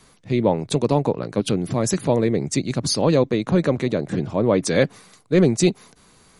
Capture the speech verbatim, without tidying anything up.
希望中國當局能夠盡快釋放李明哲以及所有被拘禁嘅人權捍衛者。李明哲